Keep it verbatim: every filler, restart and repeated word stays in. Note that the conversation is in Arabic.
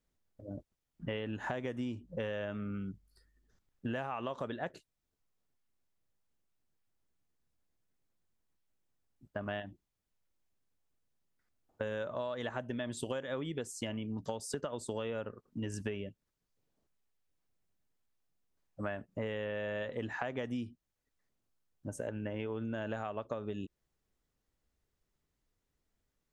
الحاجة دي آم، لها علاقة بالأكل. تمام. اه آه، إلى حد ما، مش صغير قوي بس يعني متوسطة أو صغير نسبيا. تمام. آه، الحاجة دي مثلا ايه، قلنا لها علاقة